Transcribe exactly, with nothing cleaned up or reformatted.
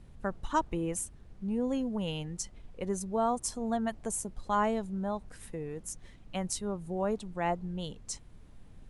For puppies, newly weaned, it is well to limit the supply of milk foods and to avoid red meat.